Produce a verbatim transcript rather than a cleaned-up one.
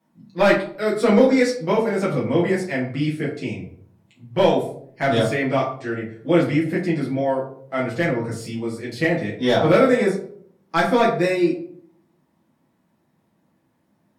Like, uh, so Mobius, both in this episode, Mobius and B fifteen, both have yeah. the same dark journey. What is B fifteen is more understandable because C was enchanted. Yeah. But the other thing is, I feel like they,